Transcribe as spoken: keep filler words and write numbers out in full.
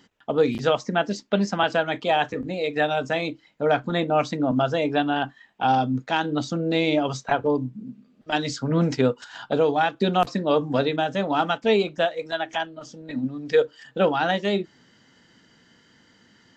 अब हिजो अस्ति मात्र पनि समाचारमा के आएको थियो भने एकजना चाहिँ एउटा कुनै नर्सिङ होममा चाहिँ एकजना कान नसुन्ने अवस्थाको मानिस हुनुहुन्थ्यो र उहाँ त्यो नर्सिङ होमभरिमा चाहिँ उहाँ मात्रै एकजना एकजना कान नसुन्ने हुनुहुन्थ्यो र उहाँलाई चाहिँ